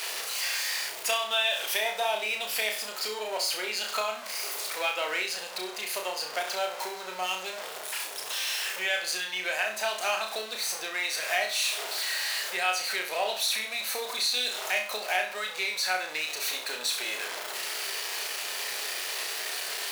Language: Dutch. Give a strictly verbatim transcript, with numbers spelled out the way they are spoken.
Dan uh, vijf dagen geleden op vijftien oktober was het RazerCon, waar dat Razer getoond heeft wat ons in petto hebben komende maanden. Nu hebben ze een nieuwe handheld aangekondigd, de Razer Edge. Die gaat zich weer vooral op streaming focussen. Enkel Android games gaan er natively kunnen spelen.